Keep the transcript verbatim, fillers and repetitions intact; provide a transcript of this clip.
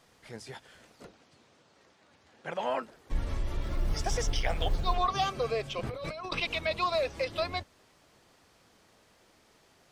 Perdón. ¿Estás esquiando? Snowboardeando, de hecho, pero me urge que me ayudes. Estoy metido.